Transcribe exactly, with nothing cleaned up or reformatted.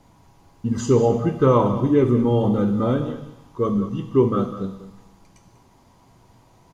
Il se rend plus tard brièvement en Allemagne comme diplomate.